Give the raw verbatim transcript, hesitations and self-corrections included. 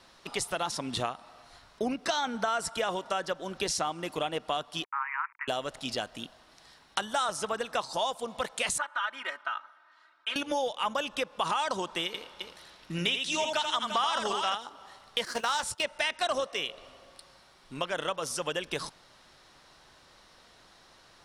किस तरह समझा, उनका अंदाज क्या होता जब उनके सामने कुरान पाक की आयत तिलावत की जाती, अल्लाह अज़्ज़ व जल का खौफ उन पर कैसा तारी रहता, इल्म व अमल के पहाड़ होते, नेकियों का अंबार होता, इखलास के पैकर होते, मगर रब अज़्ज़ व जल के